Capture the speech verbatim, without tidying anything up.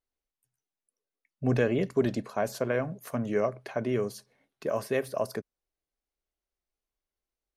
Moderiert wurde die Preisverleihung von Jörg Thaddeus, der auch selbst ausgezeichnet wurde.